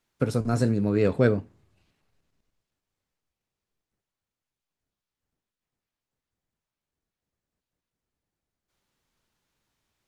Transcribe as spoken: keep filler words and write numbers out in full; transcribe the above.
personas del mismo videojuego.